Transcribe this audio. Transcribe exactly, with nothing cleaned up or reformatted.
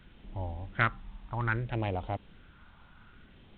อ๋อครับเอานั้นทำไมเหรอครับ